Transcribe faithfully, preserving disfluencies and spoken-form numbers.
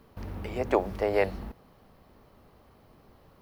ไอ้เหี้ยจุ๋มใจเย็น